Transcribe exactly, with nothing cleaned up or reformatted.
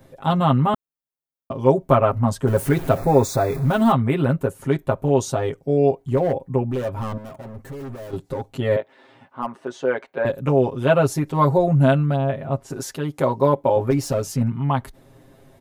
annan man ropade att man skulle flytta på sig, men han ville inte flytta på sig och ja, då blev han omkullvält och eh, han försökte då rädda situationen med att skrika och gapa och visa sin makt